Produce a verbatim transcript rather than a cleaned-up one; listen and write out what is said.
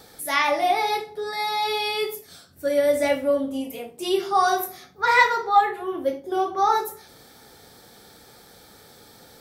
Salad plates. For years I've roamed these empty halls. Why have a boardroom with no balls?